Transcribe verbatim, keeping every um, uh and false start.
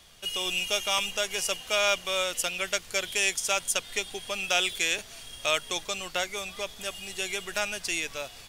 तो उनका काम था कि सबका संगठक करके एक साथ सबके कूपन डाल के टोकन उठा के उनको अपनी अपनी जगह बिठाना चाहिए था।